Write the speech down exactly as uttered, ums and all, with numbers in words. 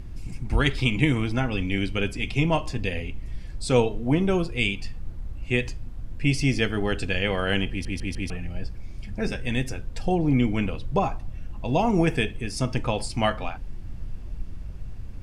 breaking news, not really news, but it's, it came out today. So Windows eight hit P Cs everywhere today, or any P C, P C anyways. There's a, and it's a totally new Windows. But along with it is something called Smart Glass.